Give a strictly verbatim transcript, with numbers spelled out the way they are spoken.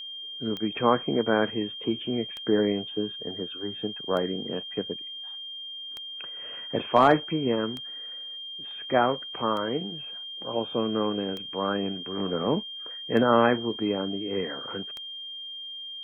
We will be talking about his teaching experiences and his recent writing activities. At five p.m., Scout Pines, also known as Brian Bruno, and I will be on the air.